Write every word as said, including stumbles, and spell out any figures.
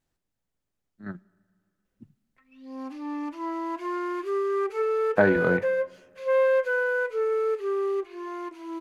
مم. ايوه ايوه.